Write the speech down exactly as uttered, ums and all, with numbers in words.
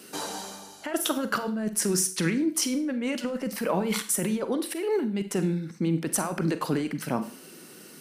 Herzlich willkommen zu Stream Team. Wir schauen für euch Serien und Filme mit dem, meinem bezaubernden Kollegen Frank.